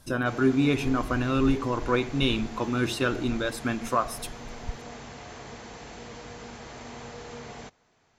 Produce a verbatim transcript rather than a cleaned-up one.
It's an abbreviation of an early corporate name, Commercial Investment Trust.